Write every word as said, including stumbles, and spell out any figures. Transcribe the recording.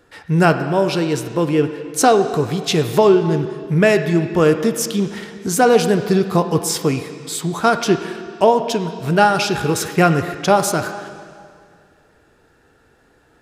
Nadmorze jest bowiem całkowicie wolnym medium poetyckim, zależnym tylko od swoich słuchaczy, o czym w naszych rozchwianych czasach